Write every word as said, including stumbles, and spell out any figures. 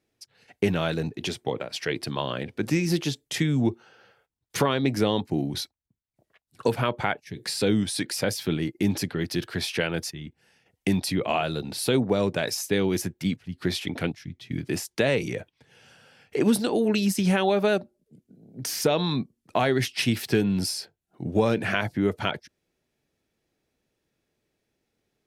in Ireland. It just brought that straight to mind. But these are just two prime examples of how Patrick so successfully integrated Christianity into Ireland so well that it still is a deeply Christian country to this day. It wasn't all easy, however. Some Irish chieftains weren't happy with Patrick